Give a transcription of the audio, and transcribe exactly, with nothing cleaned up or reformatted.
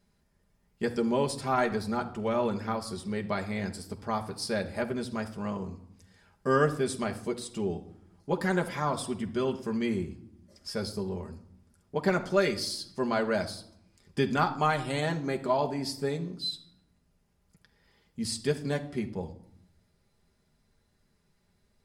Yet the Most High does not dwell in houses made by hands. As the prophet said, heaven is my throne, earth is my footstool. What kind of house would you build for me, says the Lord? What kind of place for my rest? Did not my hand make all these things? You stiff-necked people,